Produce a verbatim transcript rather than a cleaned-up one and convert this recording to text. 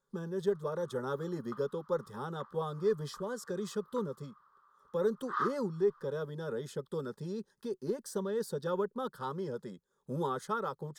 Manager દ્વારા જણાવેલી વિગતો પર ધ્યાન આપવા અંગે વિશ્વાસ કરી શકતો નથી, પરંતુ એ ઉલ્લેખ કર્યા વિના રહી શકતો નથી કે એક સમયે સજાવટમાં ખામી હતી. હું આશા રાખું છું